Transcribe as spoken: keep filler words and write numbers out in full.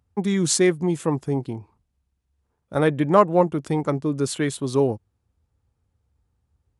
You saved me from thinking, and I did not want to think until this race was over.